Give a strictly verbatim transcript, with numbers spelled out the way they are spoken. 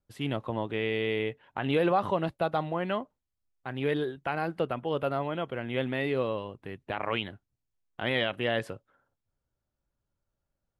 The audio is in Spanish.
Sí, no, es como que a nivel bajo no está tan bueno, a nivel tan alto tampoco está tan bueno, pero a nivel medio te, te arruina. A mí me divertía eso.